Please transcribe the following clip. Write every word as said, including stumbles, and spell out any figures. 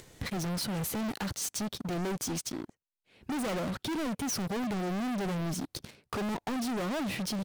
présent sur la scène artistique des late sixties. Mais alors, quel a été son rôle dans le monde de la musique? Comment Andy Warhol fut-il